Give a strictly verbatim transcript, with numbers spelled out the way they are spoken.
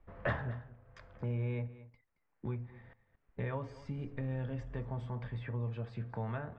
Et oui. Et aussi, euh, rester concentré sur l'objectif commun.